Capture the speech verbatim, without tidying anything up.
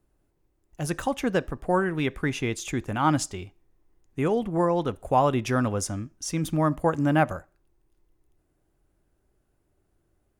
As a culture that purportedly appreciates truth and honesty, the old world of quality journalism seems more important than ever.